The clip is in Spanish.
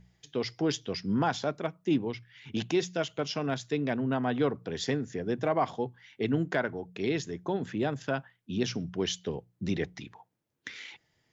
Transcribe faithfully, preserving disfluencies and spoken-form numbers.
estos puestos más atractivos y que estas personas tengan una mayor presencia de trabajo en un cargo que es de confianza y es un puesto directivo.